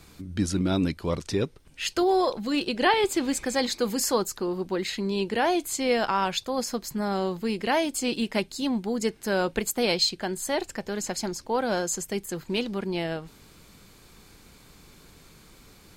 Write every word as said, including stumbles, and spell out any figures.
безымянный квартет. Что вы играете? Вы сказали, что Высоцкого вы больше не играете. А что, собственно, вы играете и каким будет предстоящий концерт, который совсем скоро состоится в Мельбурне?